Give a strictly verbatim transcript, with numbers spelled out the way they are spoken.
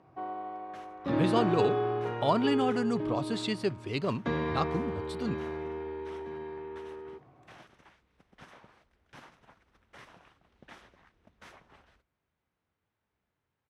అమెజాన్లో ఆన్లైన్ ఆర్డర్ను ప్రాసెస్ చేసే వేగం నాకు నచ్చుతుంది.